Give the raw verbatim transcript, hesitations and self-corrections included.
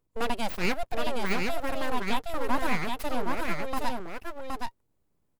உனக்கு சாவித்திரியின் வாழ்க்கை வரலாறு கேட்கும் போது ஆச்சரியமாக உள்ளது உள்ளது